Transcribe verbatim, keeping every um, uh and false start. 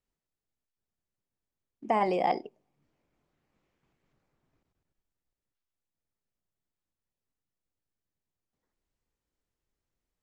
Dale, dale.